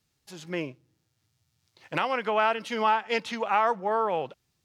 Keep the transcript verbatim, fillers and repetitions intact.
This is me. And I want to go out into, my, into our world.